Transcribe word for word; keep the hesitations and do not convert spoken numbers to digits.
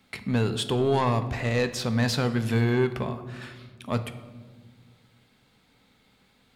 med store pads og masser af reverb og, og